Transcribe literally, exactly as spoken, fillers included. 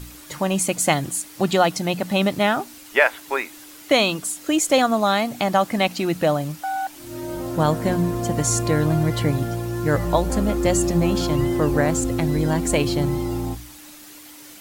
twenty-six cents. Would you like to make a payment now? Yes, please. Thanks. Please stay on the line and I'll connect you with billing. Welcome to the Sterling Retreat, your ultimate destination for rest and relaxation.